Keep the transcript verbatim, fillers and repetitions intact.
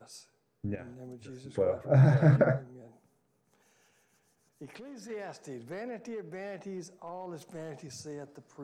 Yes. Yeah. In the name of Jesus Christ. Amen. Ecclesiastes, vanity of vanities, all this vanity saith the priest.